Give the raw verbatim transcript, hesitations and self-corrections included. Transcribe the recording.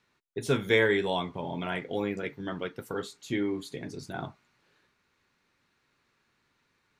It's a very long poem, and I only like remember like the first two stanzas now.